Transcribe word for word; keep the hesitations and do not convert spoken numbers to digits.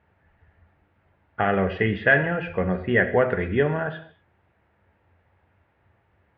A los seis años conocía cuatro idiomas